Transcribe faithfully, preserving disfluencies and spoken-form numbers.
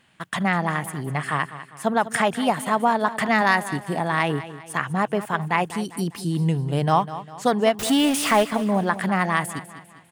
ลัคนาราศีนะคะสำหรับใครที่อยากทราบว่าลัคนาราศีคืออะไรสามารถไปฟังได้ที่ อี พี หนึ่งเลยเนาะส่วนเว็บที่ใช้คำนวณลัคนาราศี